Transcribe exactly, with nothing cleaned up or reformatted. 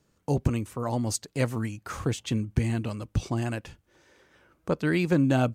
opening for almost every Christian band on the planet. But they're even uh,